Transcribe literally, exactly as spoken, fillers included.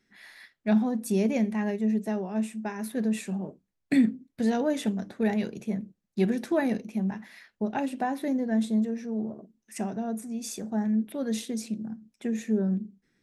然后节点大概就是在我二十八岁的时候，不知道为什么突然有一天，也不是突然有一天吧，我二十八岁那段时间就是我找到自己喜欢做的事情嘛，就是